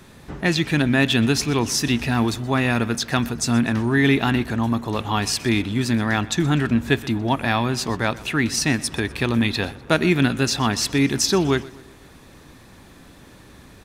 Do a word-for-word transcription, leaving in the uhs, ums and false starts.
As you can imagine, this little city car was way out of its comfort zone and really uneconomical at high speed, using around two hundred fifty watt hours or about three cents per kilometre. But even at this high speed, it still worked